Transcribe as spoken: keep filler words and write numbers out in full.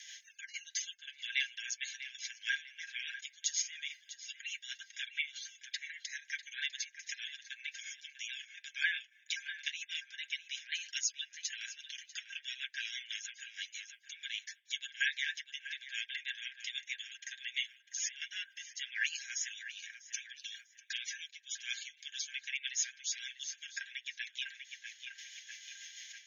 बड़ी मुतफक्र वाले अंदाज में खलीफा फरमाया, मेरा आज कुछ इसलिए भी अपनी इबादत करने खुद ठहर ठहर कर कुरान मजीद की तिलावत करने का हुक्म दिया और हमें बताया जहाँ करीब आप पर एक इंतहाई अज़मत, जलालत और कदर वाला कलाम नाज़िल फरमाएंगे। नंबर एक, ये बताया गया कि दिन के मुकाबले में रात के वक्त इबादत करने में ज़्यादा दिलजमाई हासिल हो रही है। नंबर दो, काफिरों की गुस्ताखियों पर रसूल करीम अलैहिस्सलाम को सब्र करने की तलकीन